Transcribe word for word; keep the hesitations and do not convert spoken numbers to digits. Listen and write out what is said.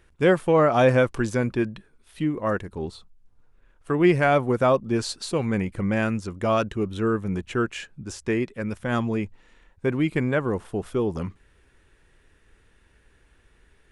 Therefore I have presented few articles. For we have without this so many commands of God to observe in the church, the state, and the family, that we can never fulfill them.